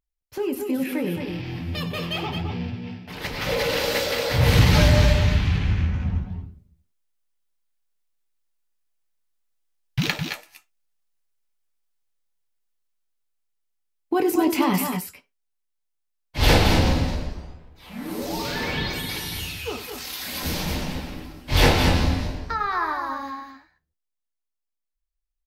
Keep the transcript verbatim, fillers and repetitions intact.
Please feel free. What is my task?